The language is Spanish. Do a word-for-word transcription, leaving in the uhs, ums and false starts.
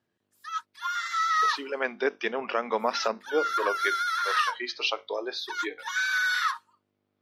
Posiblemente tiene un rango más amplio de lo que los registros actuales sugieren.